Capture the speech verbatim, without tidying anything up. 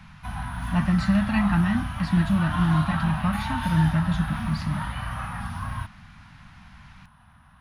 La tensió de trencament es mesura en unitats de força per unitat de superfície.